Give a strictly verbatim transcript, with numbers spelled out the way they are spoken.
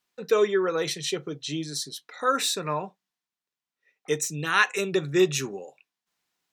though your relationship with Jesus is personal, it's not individual.